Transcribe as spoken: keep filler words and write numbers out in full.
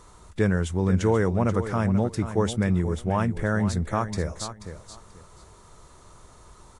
Dinners will enjoy a one-of-a-kind multi-course menu with wine pairings and cocktails.